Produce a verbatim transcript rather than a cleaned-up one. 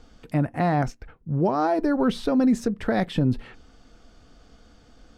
and asked why there were so many subtractions.